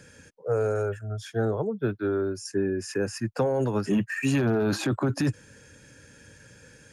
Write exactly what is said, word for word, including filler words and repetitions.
Heu, je me souviens vraiment de de c'est c'est assez tendre et puis, heu, ce côté